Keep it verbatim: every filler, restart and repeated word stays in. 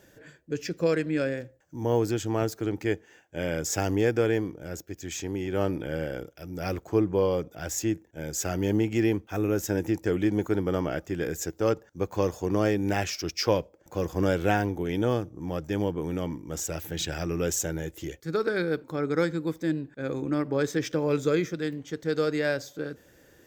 به چه کاری میآید؟ ما حضور شما عرض کنیم که سهمیه داریم از پتروشیمی ایران، الکل با اسید سهمیه میگیریم، حلال صنعتی تولید میکنیم به نام اتیل استات، به کارخانه‌های نشر و چاپ، کارخانه‌های رنگ و اینا ماده ما به اونا مصرف میشه، حلال صنعتیه. تعداد کارگرایی که گفتین اونا باعث اشتغال زایی شدن چه تعدادی است؟